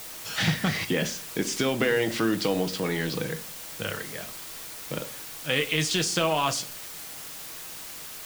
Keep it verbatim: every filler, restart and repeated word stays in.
Yes, it's still bearing fruits almost twenty years later. There we go. But it's just so awesome.